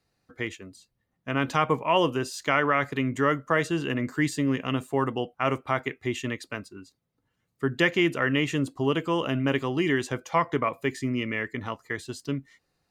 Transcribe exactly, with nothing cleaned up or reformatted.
patients. And on top of all of this, skyrocketing drug prices and increasingly unaffordable out-of-pocket patient expenses. For decades, our nation's political and medical leaders have talked about fixing the American healthcare system,